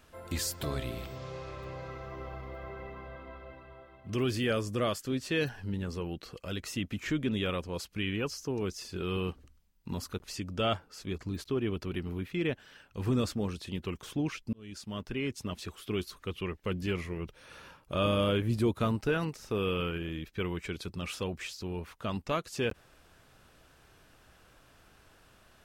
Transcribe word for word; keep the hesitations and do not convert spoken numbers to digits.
Истории. Друзья, здравствуйте. Меня зовут Алексей Пичугин. Я рад вас приветствовать. У нас, как всегда, светлые истории в это время в эфире. Вы нас можете не только слушать, но и смотреть на всех устройствах, которые поддерживают э, видеоконтент. И в первую очередь это наше сообщество ВКонтакте.